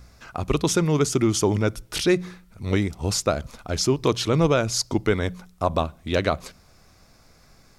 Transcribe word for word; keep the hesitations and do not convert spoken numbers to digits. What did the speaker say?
A proto se mnou ve studiu jsou hned tři moji hosté. A jsou to členové skupiny Abba Yaga.